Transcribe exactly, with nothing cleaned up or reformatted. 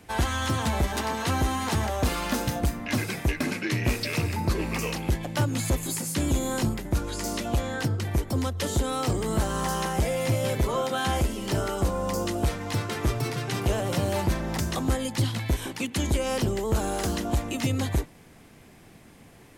Pra mim só fosse assim, toma teu show, aê, go bailo. Yeah, I'm a little, you too yellow, you be my